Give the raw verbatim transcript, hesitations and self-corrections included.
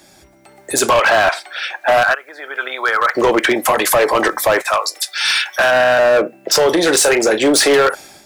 is about half, uh, and it gives you a bit of leeway where I can go between forty-five hundred and five thousand. Uh, so these are the settings I'd use here.